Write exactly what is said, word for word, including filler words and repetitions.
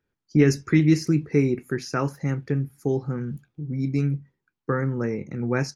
He has previously played for Southampton, Fulham, Reading, Burnley and West